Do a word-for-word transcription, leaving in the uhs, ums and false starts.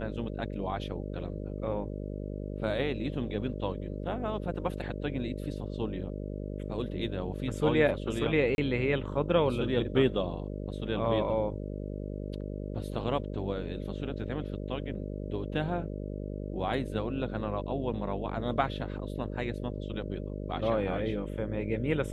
عزومه اكل وعشاء والكلام ده. اه فايه لقيتهم جايبين طاجن، فبفتح الطاجن لقيت فيه فاصوليا، فقلت ايه ده، هو في فاصوليا فاصوليا ايه اللي هي الخضراء ولا الفاصوليا البيضاء؟ فاصوليا البيضاء. اه اه فاستغربت، هو الفاصوليا بتتعمل في الطاجن؟ دقتها وعايز اقول لك انا اول ما روحت، انا بعشق اصلا حاجه اسمها فاصوليا بيضاء، بعشقها. اه ايوه فاهم، هي جميله